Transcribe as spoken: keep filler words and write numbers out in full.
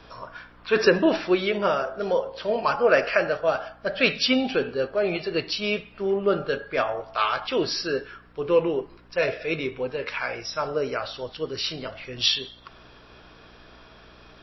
所以整部福音啊，那么从马窦来看的话，那最精准的关于这个基督论的表达，就是伯多禄在腓立伯的凯撒勒雅所做的信仰宣誓。